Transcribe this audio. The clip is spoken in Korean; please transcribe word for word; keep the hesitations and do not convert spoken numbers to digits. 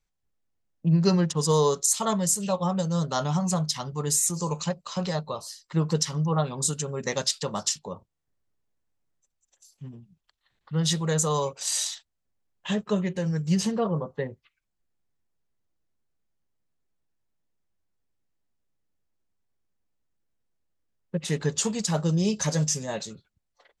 임금을 줘서 사람을 쓴다고 하면은 나는 항상 장부를 쓰도록 하, 하게 할 거야. 그리고 그 장부랑 영수증을 내가 직접 맞출 거야. 음, 그런 식으로 해서 할 거기 때문에 네 생각은 어때? 그치, 그 초기 자금이 가장 중요하지.